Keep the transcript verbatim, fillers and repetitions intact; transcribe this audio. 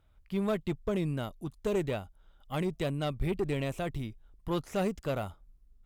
किंवा टिप्पणींना उत्तरे द्या आणि त्यांना भेट देण्यासाठी प्रोत्साहित करा.